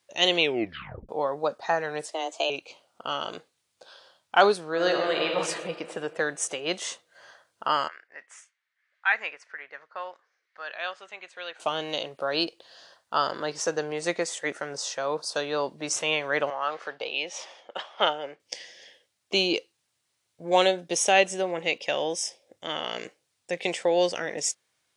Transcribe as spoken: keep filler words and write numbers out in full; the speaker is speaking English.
enemy or what pattern it's going to take. Um, I was really only able to make it to the third stage. Um, it's, I think it's pretty difficult, but I also think it's really fun and bright. Um, like I said, the music is straight from the show, so you'll be singing right along for days. um, the one of besides the one hit kills, um, the controls aren't as